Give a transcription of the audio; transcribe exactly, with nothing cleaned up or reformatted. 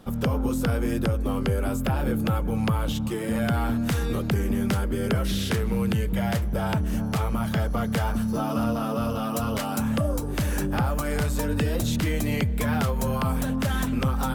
Автобуса ведет номер, оставив на бумажке, но ты не наберешь ему никогда. Помахай пока, ла-ла-ла-ла-ла-ла-ла. А в ее сердечке никого.